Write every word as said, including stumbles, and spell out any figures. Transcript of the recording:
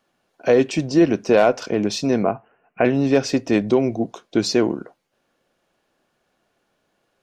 a étudié le théâtre et le cinéma à l'université Dongguk de Séoul.